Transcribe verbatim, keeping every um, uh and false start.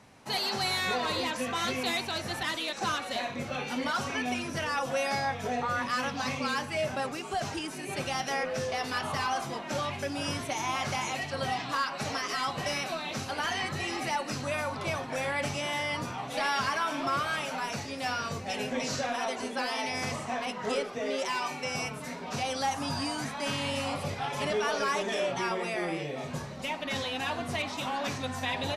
That you wear, or you have sponsors, or is this out of your closet? Most of the things that I wear are out of my closet, but we put pieces together and my stylist will pull for me to add that extra little pop to my outfit. A lot of the things that we wear, we can't wear it again, so I don't mind, like, you know, getting things from other designers. They gift me outfits, they let me use things, and if I like it, I wear it. Definitely, and I would say she always looks fabulous.